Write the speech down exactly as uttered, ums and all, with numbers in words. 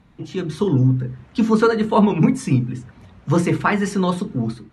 absoluta, que funciona de forma muito simples. Você faz esse nosso curso.